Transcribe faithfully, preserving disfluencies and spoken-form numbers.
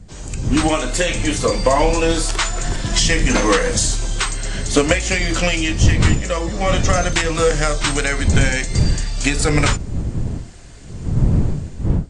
You want to take you some boneless chicken breast. So make sure you clean your chicken. You know, you want to try to be a little healthy with everything. Get some of the